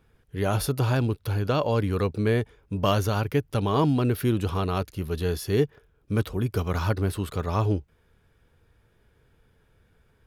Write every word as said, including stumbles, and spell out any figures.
ریاستہائے متحدہ اور یورپ میں بازار کے تمام منفی رجحانات کی وجہ سے میں تھوڑی گھبراہٹ محسوس کر رہا ہوں۔